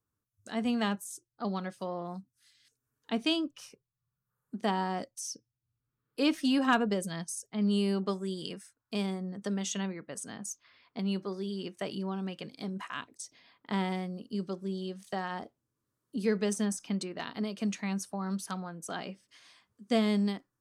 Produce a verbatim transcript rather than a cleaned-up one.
I think that's a wonderful, I think that if you have a business and you believe in the mission of your business and you believe that you want to make an impact and you believe that your business can do that and it can transform someone's life, then